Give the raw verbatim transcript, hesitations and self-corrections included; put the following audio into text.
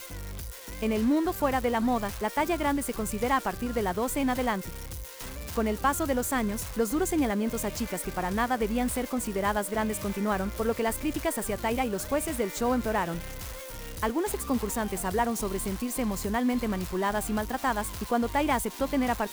En el mundo fuera de la moda, la talla grande se considera a partir de la doce en adelante. Con el paso de los años, los duros señalamientos a chicas que para nada debían ser consideradas grandes continuaron, por lo que las críticas hacia Tyra y los jueces del show empeoraron. Algunas exconcursantes hablaron sobre sentirse emocionalmente manipuladas y maltratadas, y cuando Tyra aceptó tener a partir